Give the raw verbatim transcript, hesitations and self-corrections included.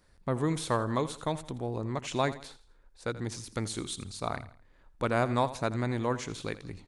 "My rooms are most comfortable and much liked," said Missus Bensusan, sighing, "but I have not had many lodgers lately."